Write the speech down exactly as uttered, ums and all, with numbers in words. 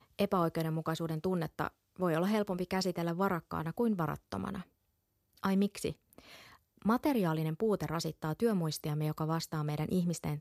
Epäoikeudenmukaisuuden tunnetta voi olla helpompi käsitellä varakkaana kuin varattomana. Ai miksi? Materiaalinen puute rasittaa työmuistiamme, joka vastaa meidän ihmisten